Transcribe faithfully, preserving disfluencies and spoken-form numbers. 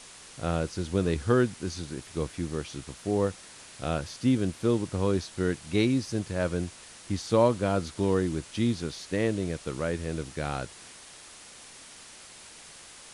Uh, it says, when they heard, this is if you go a few verses before, uh, Stephen, filled with the Holy Spirit, gazed into heaven. He saw God's glory with Jesus standing at the right hand of God.